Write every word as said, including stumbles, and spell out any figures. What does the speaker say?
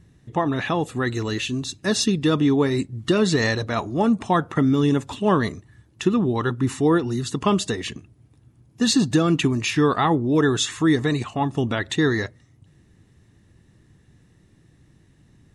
Department of Health regulations, S C W A does add about one part per million of chlorine to the water before it leaves the pump station. This is done to ensure our water is free of any harmful bacteria